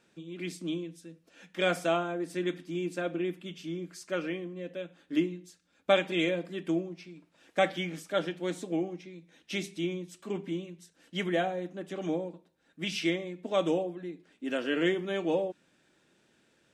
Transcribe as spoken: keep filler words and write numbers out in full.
И ресницы, красавица или птица, обрывки чьих, скажи мне это, лиц, портрет летучий, каких, скажи твой случай, частиц, крупиц являет натюрморт, вещей, плодовли и даже рыбной лов.